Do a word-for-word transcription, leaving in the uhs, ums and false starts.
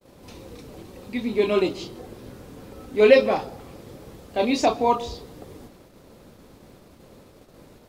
giving your knowledge, your labor. Can you support